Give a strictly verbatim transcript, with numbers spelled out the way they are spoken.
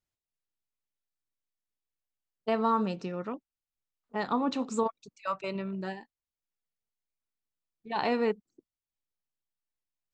Devam ediyorum. E, ama çok zor gidiyor benim de. Ya evet,